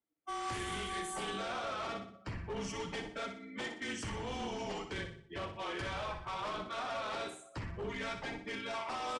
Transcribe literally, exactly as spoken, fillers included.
الإسلام وجود دمك جودة يابا يا حماس ويا بنت العام.